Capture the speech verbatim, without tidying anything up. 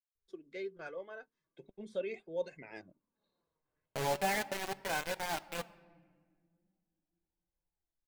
الجيد مع العملاء تكون صريح وواضح معاهم. هو في حاجه ثانيه ممكن اعملها